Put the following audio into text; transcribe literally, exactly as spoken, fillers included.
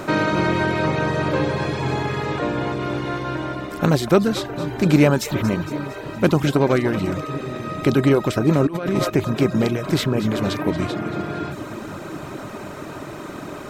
Αναζητώντας την κυρία με τη στριχνένη, με τον Χρήστο Παπαγεωργίου και τον κύριο Κωνσταντίνο Λούβαρη στη τεχνική επιμέλεια της σημερινής μας εκπομπής.